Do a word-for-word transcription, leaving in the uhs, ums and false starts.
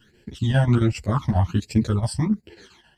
hier eine Sprachnachricht hinterlassen.